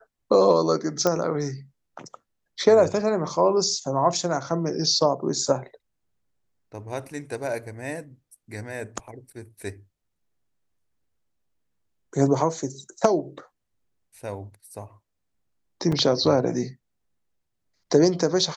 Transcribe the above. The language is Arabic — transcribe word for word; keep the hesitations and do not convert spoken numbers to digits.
اه والله كانت سهله قوي. مش انا ماشي. عرفتهاش انمي خالص، فما اعرفش انا اخمن ايه الصعب وايه السهل. طب هات لي انت بقى جماد. جماد بحرف الث. بجد بحرف ثوب. ثوب صح. دي مش سهله دي. طب انت يا باشا